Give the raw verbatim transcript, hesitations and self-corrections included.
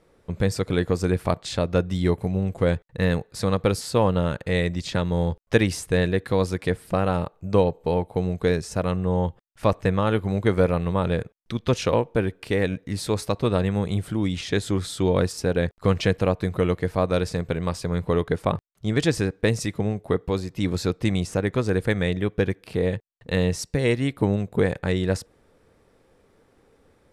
non penso che le cose le faccia da Dio. Comunque eh, se una persona è, diciamo, triste, le cose che farà dopo comunque saranno fatte male o comunque verranno male. Tutto ciò perché il suo stato d'animo influisce sul suo essere concentrato in quello che fa, dare sempre il massimo in quello che fa. Invece se pensi comunque positivo, sei ottimista, le cose le fai meglio perché eh, speri, comunque hai la